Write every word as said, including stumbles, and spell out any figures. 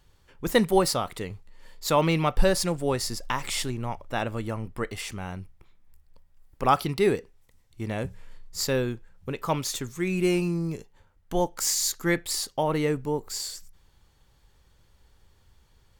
within voice acting. So, I mean, my personal voice is actually not that of a young British man, but I can do it, you know? So, when it comes to reading books, scripts, audiobooks,